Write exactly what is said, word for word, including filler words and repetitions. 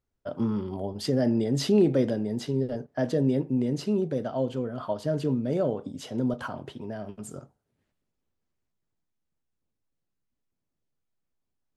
嗯，我们现在年轻一辈的年轻人，呃，这年年轻一辈的澳洲人好像就没有以前那么躺平那样子。